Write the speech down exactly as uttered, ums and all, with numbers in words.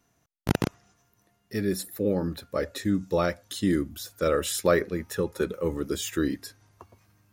It is formed by two black cubes that are slightly tilted over the street.